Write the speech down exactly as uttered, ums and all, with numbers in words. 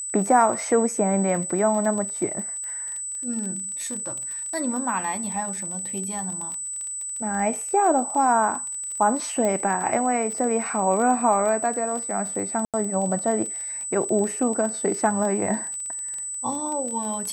比较休闲一点，不用那么卷。嗯，是的。那你们马来，你还有什么推荐的吗？马来西亚的话，玩水吧，因为这里好热好热，大家都喜欢水上乐园，我们这里有无数个水上乐园。哦，我